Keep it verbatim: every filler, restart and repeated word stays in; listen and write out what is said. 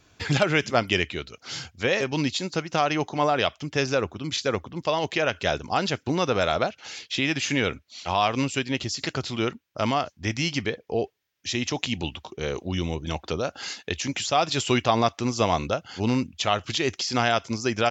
üretmem gerekiyordu. Ve bunun için tabii tarihi okumalar yaptım, tezler okudum, bir şeyler okudum falan okuyarak geldim. Ancak bununla da beraber şeyi de düşünüyorum. Harun'un söylediğine kesinlikle katılıyorum ama dediği gibi o şeyi çok iyi bulduk, e, uyumu bir noktada. E, çünkü sadece soyut anlattığınız zaman da bunun çarpıcı etkisini hayatınızda idrak